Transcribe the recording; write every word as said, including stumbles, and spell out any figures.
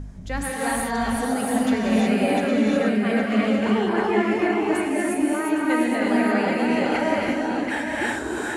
Just left the only country day, you're kind of thinking, oh, yeah, yeah, this is life, and then they're like,